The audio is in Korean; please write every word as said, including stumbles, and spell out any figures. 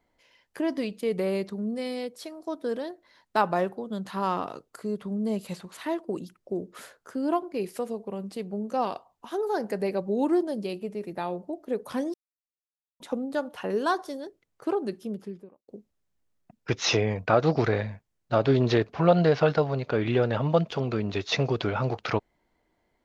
그래도 이제 내 동네 친구들은 나 말고는 다 그 동네에 계속 살고 있고 그런 게 있어서 그런지 뭔가 항상 그러니까 내가 모르는 얘기들이 나오고 그리고 관심이 점점 달라지는 그런 느낌이 들더라고. 그치. 나도 그래. 나도 이제 폴란드에 살다 보니까 일 년에 한 번 정도 이제 친구들 한국 들어.